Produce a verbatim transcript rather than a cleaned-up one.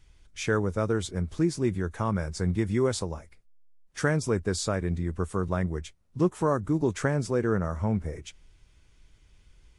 Share with others and please leave your comments and give us a like. Translate this site into your preferred language. Look for our Google Translator in our homepage.